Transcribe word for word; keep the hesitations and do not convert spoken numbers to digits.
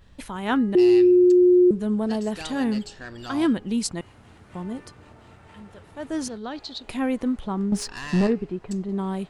If I am no um, than when I left home, I am at least no from it. And that feathers are lighter to carry than plums, uh, nobody can deny.